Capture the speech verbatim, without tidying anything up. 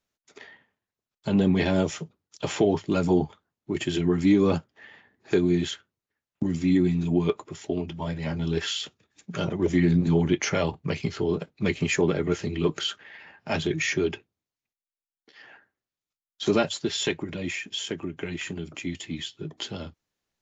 And then we have a fourth level, which is a reviewer, who is reviewing the work performed by the analysts, uh, reviewing the audit trail, making sure that making sure that everything looks as it should. So that's the segregation segregation of duties that uh,